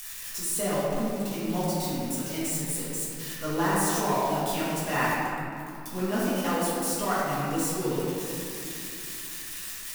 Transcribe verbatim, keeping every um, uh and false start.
To sell, people get multitudes of instances. The last straw on the camel's back. When nothing else would start them, this would.